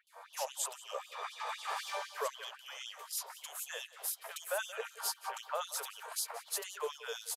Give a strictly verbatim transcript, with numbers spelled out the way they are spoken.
Also from employees, defense, defenders, customers, stakeholders,